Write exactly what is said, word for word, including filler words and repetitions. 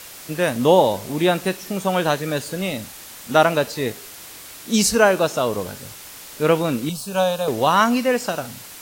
근데 너 우리한테 충성을 다짐했으니 나랑 같이 이스라엘과 싸우러 가자. 여러분, 이스라엘의 왕이 될 사람,